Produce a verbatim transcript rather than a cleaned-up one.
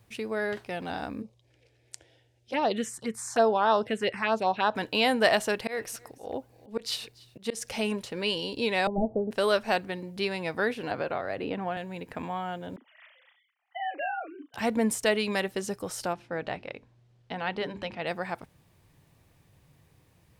work and um yeah, it just it's so wild because it has all happened. And the esoteric school, which just came to me, you know, my friend Philip had been doing a version of it already and wanted me to come on, and I had been studying metaphysical stuff for a decade and I didn't think I'd ever have a